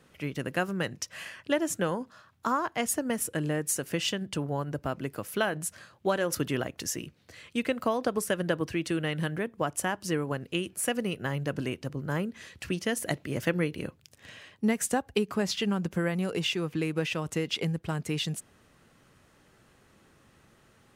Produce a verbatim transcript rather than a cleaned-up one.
to the government. Let us know, are S M S alerts sufficient to warn the public of floods? What else would you like to see? You can call seven seven three three two nine hundred, WhatsApp zero one eight seven eight nine eight eight nine nine, tweet us at B F M Radio. Next up, a question on the perennial issue of labour shortage in the plantations.